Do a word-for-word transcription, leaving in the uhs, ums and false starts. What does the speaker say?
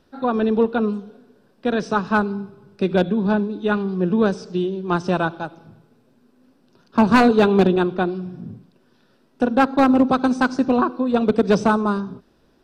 menimbulkan keresahan, kegaduhan yang meluas di masyarakat. Hal-hal yang meringankan. Terdakwa merupakan saksi pelaku yang bekerja sama